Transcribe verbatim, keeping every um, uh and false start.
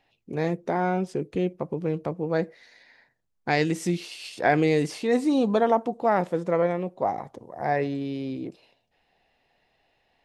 né? Tá, não sei o que, papo vem, papo vai. Aí ele se. Aí a menina disse, chinesinho, bora lá pro quarto, fazer trabalhar no quarto. Aí